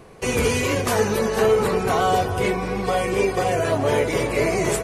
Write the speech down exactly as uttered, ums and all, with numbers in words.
ಮಣಿವರ ಮಡಿಗೆ